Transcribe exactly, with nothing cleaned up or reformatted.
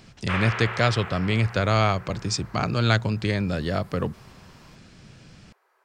y en este caso también estará participando en la contienda ya, pero